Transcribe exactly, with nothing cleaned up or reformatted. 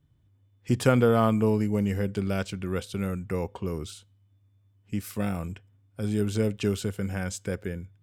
He turned around only when he heard the latch of the restaurant door close. He frowned as he observed Joseph and Hans step in.